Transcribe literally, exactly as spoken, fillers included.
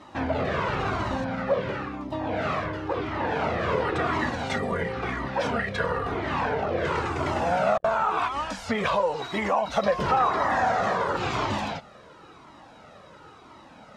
What are you doing, you traitor? Behold the ultimate power!